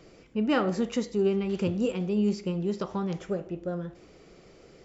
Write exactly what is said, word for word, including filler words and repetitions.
maybe I will also choose durian leh you can eat and then you can use the horn and throw at people mah